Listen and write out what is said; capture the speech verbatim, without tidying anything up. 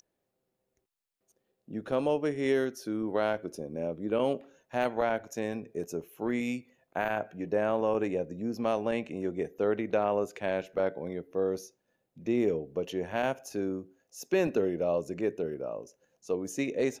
You come over here to Rakuten. Now, if you don't have Rakuten, it's a free app. You download it. You have to use my link, and you'll get thirty dollars cash back on your first deal. But you have to spend thirty dollars to get thirty dollars. So we see Ace